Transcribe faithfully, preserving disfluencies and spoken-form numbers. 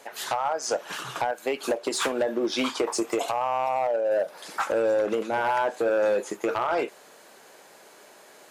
phrase avec la question de la logique, et cetera, euh, euh, les maths, euh, et cetera. Et